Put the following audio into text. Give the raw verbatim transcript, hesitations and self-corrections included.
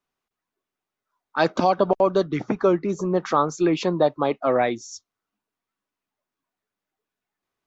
I thought about the difficulties in the translation that might arise.